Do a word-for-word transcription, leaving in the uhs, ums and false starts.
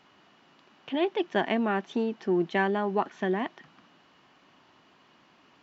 Can I Take The M R T to Jalan Wak Selat